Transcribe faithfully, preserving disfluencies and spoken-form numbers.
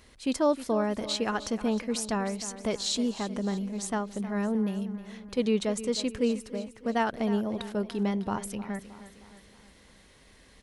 She told Flora that she ought to thank her stars that she had the money herself in her own name to do just as she pleased with, without any old folky men bossing her.